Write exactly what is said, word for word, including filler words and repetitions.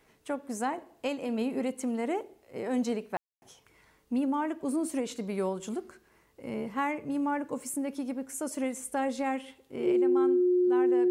Çok güzel el emeği üretimlere öncelik verdik. Mimarlık uzun süreçli bir yolculuk. Her mimarlık ofisindeki gibi kısa süreli stajyer elemanlarla